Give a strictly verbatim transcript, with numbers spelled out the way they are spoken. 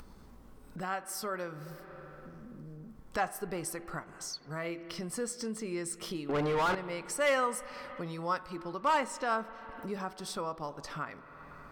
That's sort of, that's the basic premise, right? Consistency is key. When you want to make sales, when you want people to buy stuff, you have to show up all the time.